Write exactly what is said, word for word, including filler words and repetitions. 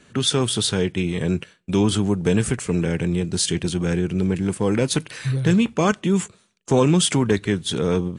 to serve society and those who would benefit from that, and yet the state is a barrier in the middle of all that. So yeah. tell me, Parth, you've for almost two decades uh,